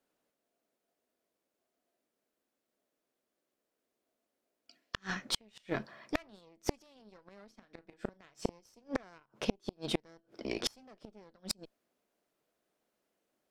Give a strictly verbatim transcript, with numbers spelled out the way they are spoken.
啊，确实。那你最近有没有想着，比如说哪些新的 K T，你觉得呃新的 K T 的东西你